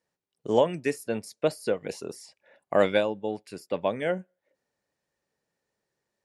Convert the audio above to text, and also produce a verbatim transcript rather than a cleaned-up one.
Long-distance bus services are available to Stavanger.